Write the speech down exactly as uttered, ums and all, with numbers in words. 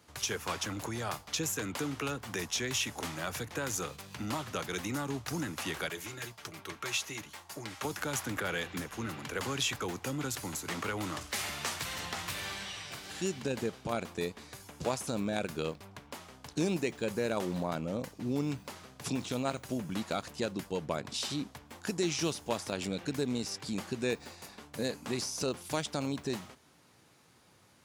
Ce facem cu ea? Ce se întâmplă? De ce și cum ne afectează? Magda Grădinaru pune în fiecare vineri punctul pe știri. Un podcast în care ne punem întrebări și căutăm răspunsuri împreună. Cât de departe poate să meargă în decăderea umană un funcționar public actiat după bani? Și cât de jos poate să ajungă, cât de meschin, cât de... Deci să faci anumite